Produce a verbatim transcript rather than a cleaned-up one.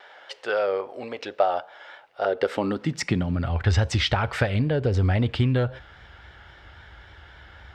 äh, unmittelbar äh, davon Notiz genommen auch. Das hat sich stark verändert. Also meine Kinder